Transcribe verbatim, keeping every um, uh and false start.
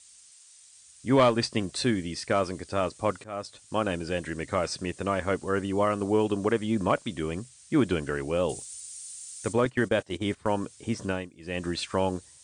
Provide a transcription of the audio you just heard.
You are listening to the Scars and Guitars podcast. My name is Andrew Mackay-Smith, and I hope wherever you are in the world and whatever you might be doing, you are doing very well. The bloke you're about to hear from, his name is Andrew Strong.